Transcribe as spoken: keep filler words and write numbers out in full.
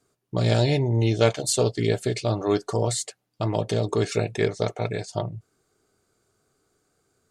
Mae angen i ni ddadansoddi effeithlonrwydd cost a model gweithredu'r ddarpariaeth hon